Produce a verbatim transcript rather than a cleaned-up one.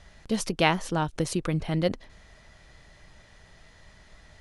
"Just a guess," laughed the superintendent.